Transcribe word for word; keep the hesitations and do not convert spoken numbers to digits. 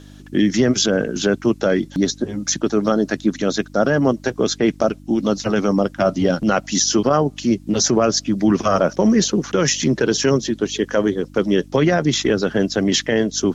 Wiem, że, że tutaj jest przygotowywany taki wniosek na remont tego skateparku nad Zalewem Arkadia, napis Suwałki na suwalskich bulwarach. Pomysłów dość interesujących, dość ciekawych, jak pewnie pojawi się. Ja zachęcam mieszkańców